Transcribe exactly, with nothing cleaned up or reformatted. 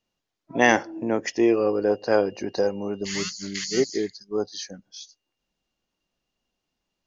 نه، نکته قابل توجه در مورد مدیریت ارتباطشان است.